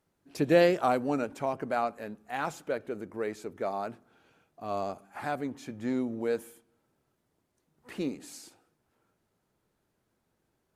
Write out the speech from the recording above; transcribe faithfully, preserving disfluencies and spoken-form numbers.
Today, I want to talk about an aspect of the grace of God uh, having to do with peace.